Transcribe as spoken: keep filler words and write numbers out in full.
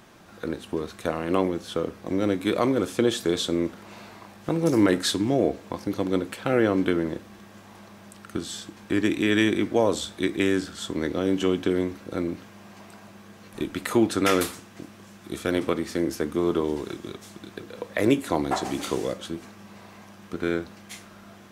and it's worth carrying on with. So I'm going to get, I'm going to finish this, and I'm going to make some more. I think I'm going to carry on doing it, because it, it, it, it was, it is something I enjoy doing, and it'd be cool to know if, if anybody thinks they're good, or any comments would be cool actually. But uh,